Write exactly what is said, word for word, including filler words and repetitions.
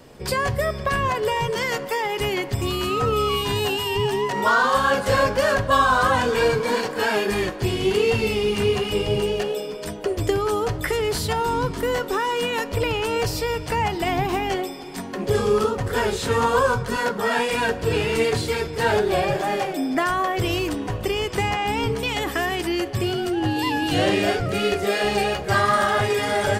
जग पालन करती माँ, जग पालन करती, दुख शोक भय क्लेश कलह, दुख शोक भय क्लेश कलह, दारिद्र्य दैन्य हरती, जयति जय गायत्री।